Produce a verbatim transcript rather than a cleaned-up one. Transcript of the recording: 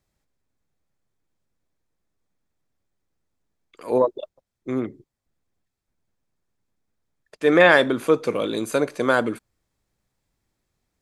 والله. مم. اجتماعي بالفطرة، الإنسان اجتماعي بالفطرة.